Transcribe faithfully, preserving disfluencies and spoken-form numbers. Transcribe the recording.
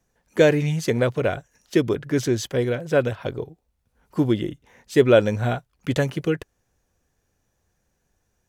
गारिनि जेंनाफोरा जोबोद गोसो सिफायग्रा जानो हागौ, गुबैयै जेब्ला नोंहा बिथांखिफोर